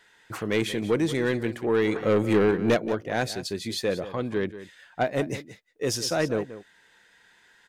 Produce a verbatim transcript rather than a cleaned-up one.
information. What is your inventory of your networked assets? As you said, one hundred. Uh, and as a side note,